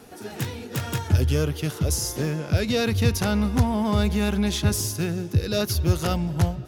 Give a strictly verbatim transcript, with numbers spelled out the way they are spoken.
اگر که خسته، اگر که تنها، اگر نشسته دلت به غم ها،